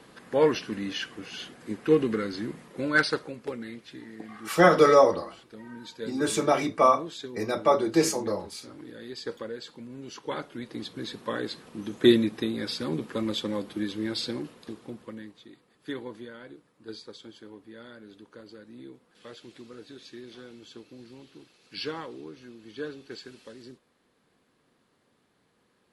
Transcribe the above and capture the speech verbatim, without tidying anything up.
polos turísticos em todo o Brasil com essa componente. Frère de l'ordre, il ne se marie pas et n'a pas de descendance. E aí esse aparece como um dos quatro itens principais do P N T em ação, do Plano Nacional de Turismo em Ação, o componente ferroviário, das estações ferroviárias, do casario, faz com que o Brasil seja, no seu conjunto, já hoje, o vigésimo terceiro país